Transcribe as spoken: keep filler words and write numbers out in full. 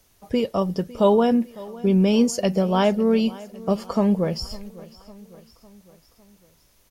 A copy of the poem remains at the Library of Congress.